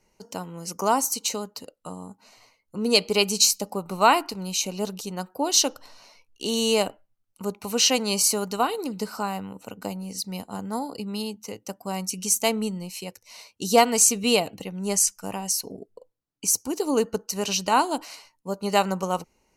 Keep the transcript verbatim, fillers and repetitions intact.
там из глаз течет. У меня периодически такое бывает, у меня еще аллергия на кошек, и вот повышение эс о два невдыхаемого в организме, оно имеет такой антигистаминный эффект. И я на себе прям несколько раз испытывала и подтверждала. Вот недавно была